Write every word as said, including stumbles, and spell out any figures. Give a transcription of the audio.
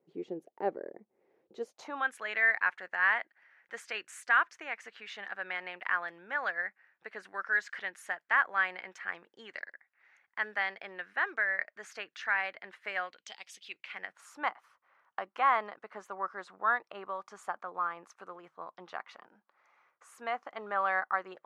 executions ever. Just two months later, after that, the state stopped the execution of a man named Alan Miller because workers couldn't set that line in time either. And then in November, the state tried and failed to execute Kenneth Smith, again because the workers weren't able to set the lines for the lethal injection. Smith and Miller are the